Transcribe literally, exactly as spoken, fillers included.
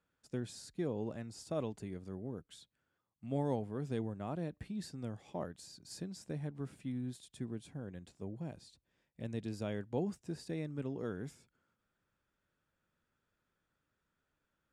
their skill and subtlety of their works. Moreover, they were not at peace in their hearts, since they had refused to return into the West, and they desired both to stay in Middle-earth